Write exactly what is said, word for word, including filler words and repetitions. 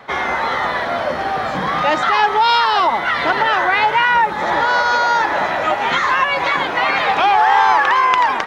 That's that wall! Come on, Raiders!